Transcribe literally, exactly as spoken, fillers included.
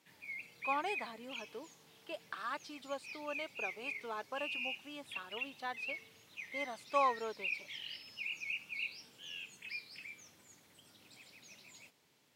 કોણે ધાર્યું હતું કે આ ચીજ વસ્તુઓને પ્રવેશ દ્વાર પર જ મૂકવી એ સારો વિચાર છે? તે રસ્તો અવરોધે છે.